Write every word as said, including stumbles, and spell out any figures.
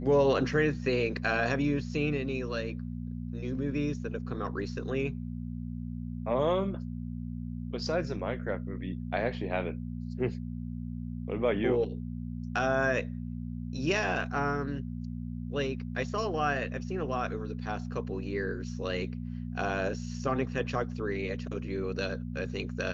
Well, I'm trying to think. Uh, have you seen any like new movies that have come out recently? Um, besides the Minecraft movie, I actually haven't. What about you? Well, uh, yeah. Um, like I saw a lot. I've seen a lot over the past couple years. Like, uh, Sonic the Hedgehog three. I told you that I think that